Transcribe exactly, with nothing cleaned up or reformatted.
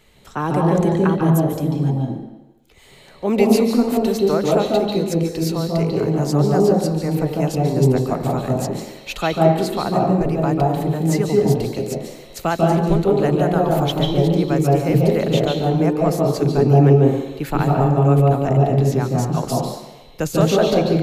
Frage nach den Arbeitsbedingungen. Um die Zukunft des Deutschlandtickets geht es heute in einer Sondersitzung der Verkehrsministerkonferenz. Streit gibt es vor allem über die weitere Finanzierung des Tickets. Zwar hatten sich Bund und Länder darauf verständigt, jeweils die Hälfte der entstandenen Mehrkosten zu übernehmen. Die Vereinbarung läuft aber Ende des Jahres aus. Das Deutschlandticket